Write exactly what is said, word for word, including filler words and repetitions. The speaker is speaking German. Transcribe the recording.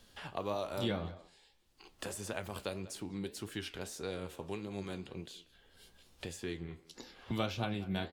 Aber ähm, ja. das ist einfach dann zu, mit zu viel Stress äh, verbunden im Moment und deswegen. Und wahrscheinlich merkt